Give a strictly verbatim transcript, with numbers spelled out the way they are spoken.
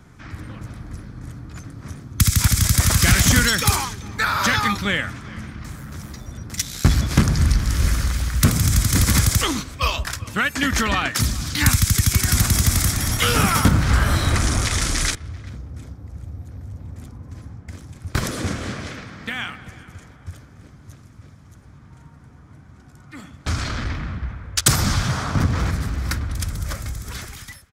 Got a shooter. Check and clear. Threat neutralized. Down.